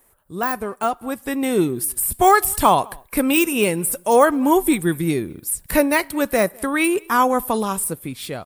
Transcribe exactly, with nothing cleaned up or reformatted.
Lather up with the news, sports talk, comedians, or movie reviews. Connect with that three-hour philosophy show.